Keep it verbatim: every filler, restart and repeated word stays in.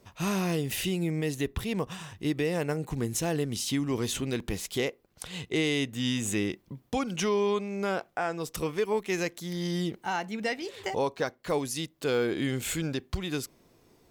Ah, enfin, un mes de primo. E ben, anem començar l'emissió Lo Resum del Pesquier. E dice, buongiorno a nostro Vero che è aquí. Ah, diu David? O che ha causit uh, un fun de puli de